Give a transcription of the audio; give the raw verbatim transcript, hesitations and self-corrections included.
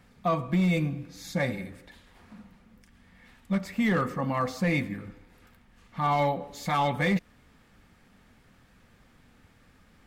of being saved. Let's hear from our Savior how salvation